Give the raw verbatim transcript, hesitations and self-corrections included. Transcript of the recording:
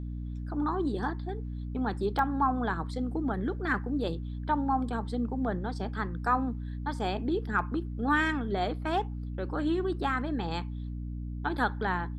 không nói gì hết hết. Nhưng mà chị trông mong là học sinh của mình lúc nào cũng vậy, trông mong cho học sinh của mình nó sẽ thành công, nó sẽ biết học, biết ngoan, lễ phép, rồi có hiếu với cha với mẹ. Nói thật là